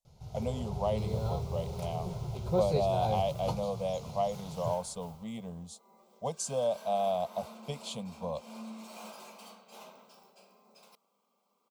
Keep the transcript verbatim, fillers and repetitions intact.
I know you're writing yeah. a book right now, but uh, I, I know that writers are also readers. What's a, a, a fiction book